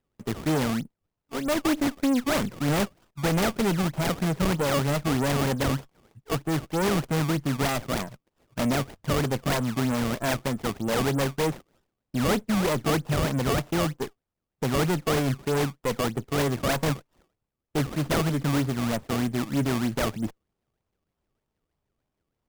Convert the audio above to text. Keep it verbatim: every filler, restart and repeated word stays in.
the feeling, it might be fifteen cents, you know? They're not going to be taxing people or actually running about if they're scoring, it's going to be through grass land. And that's totally the problem being an offense that's loaded like this. You might be a good talent in the left field, but the loaded play in field that goes to play this offense, it's just not going to be some reason from that, so either, either of these out to be